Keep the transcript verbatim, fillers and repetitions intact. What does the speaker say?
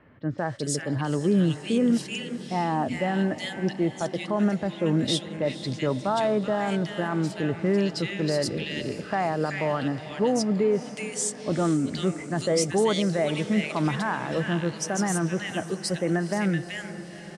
en särskild liten Halloween-film. Eh, den gick ut på att det kom en person utklädd till Joe Biden fram till ett hus och skulle stjäla barnens godis. Och de vuxna säger, gå din väg, du kan inte komma här. Och sen så stannar en av de vuxna upp och säger, men vem,